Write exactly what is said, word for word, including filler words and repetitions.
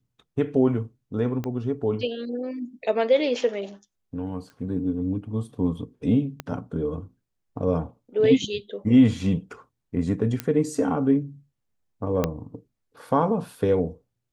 Repolho. Lembra um pouco de repolho. Sim, é uma delícia mesmo. Nossa, que delícia, muito gostoso. Eita, prela. Olha lá. Do E- Egito. Egito. Egito é diferenciado, hein? Olha lá. Ó. Falafel.